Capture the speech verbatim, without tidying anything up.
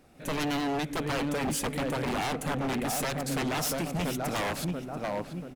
Mitarbeiter im Sekretariat haben mir gesagt, verlass dich nicht drauf.